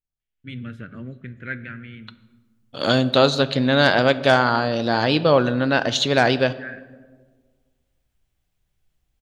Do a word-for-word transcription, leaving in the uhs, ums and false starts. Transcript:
مين مثلا، او ممكن ترجع مين؟ آه، انت قصدك ان انا ارجع لعيبة ولا ان انا اشتري لعيبة؟ يعني